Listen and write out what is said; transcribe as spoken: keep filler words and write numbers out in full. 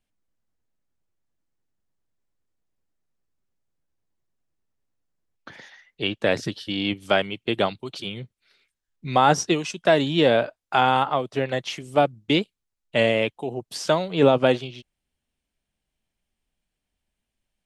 Eita, essa aqui vai me pegar um pouquinho. Mas eu chutaria a alternativa B, é, corrupção e lavagem de